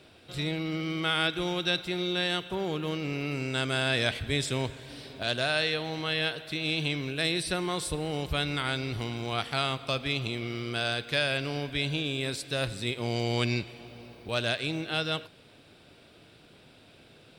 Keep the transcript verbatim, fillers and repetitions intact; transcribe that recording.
معدودة ليقولن ما يحبسه ألا يوم يأتيهم ليس مصروفا عنهم وحاق بهم ما كانوا به يستهزئون ولئن أذق